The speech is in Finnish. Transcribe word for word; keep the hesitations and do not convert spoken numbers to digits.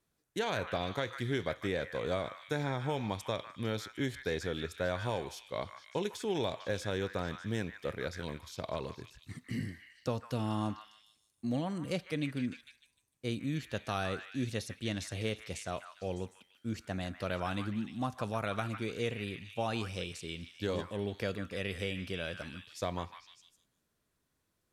Jaetaan kaikki hyvä tieto ja tehdään hommasta myös yhteisöllistä ja hauskaa. Oliko sulla, Esa, jotain mentoria silloin, kun sä aloitit? Tota, mulla on ehkä niin kuin, ei yhtä tai yhdessä pienessä hetkessä ollut yhtä mentoria, vaan niin kuin matkan varrella vähän niin kuin eri vaiheisiin Joo. on lukeutunut eri henkilöitä. Mutta... Sama.